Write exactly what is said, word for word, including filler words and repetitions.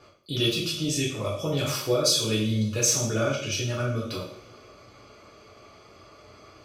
Il est utilisé pour la première fois sur les lignes d'assemblage de General Motors.